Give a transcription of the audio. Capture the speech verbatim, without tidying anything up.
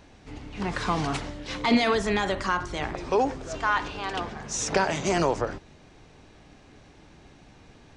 In a coma. And there was another cop there. Who? Scott Hanover. Scott Hanover.